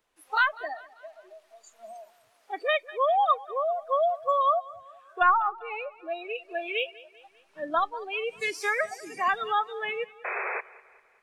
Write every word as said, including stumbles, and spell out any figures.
Sparta! Okay, cool, cool, cool, cool. Well, okay, lady, lady. I love a lady fisher. You gotta love a lady.